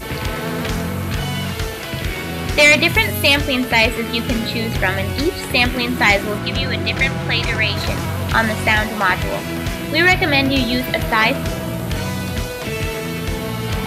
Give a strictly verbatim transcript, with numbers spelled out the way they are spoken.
There are different sampling sizes you can choose from, and each sampling size will give you a different play duration on the sound module. We recommend you use a size